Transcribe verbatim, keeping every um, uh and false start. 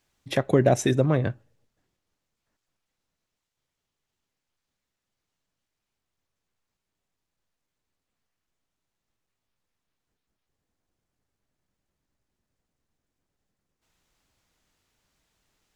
te acordar às seis da manhã.